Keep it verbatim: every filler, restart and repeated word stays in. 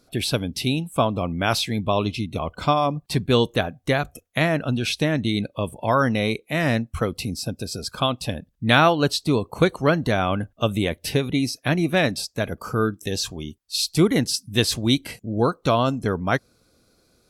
Chapter seventeen, found on mastering biology dot com, to build that depth and understanding of R N A and protein synthesis content. Now let's do a quick rundown of the activities and events that occurred this week. Students this week worked on their micro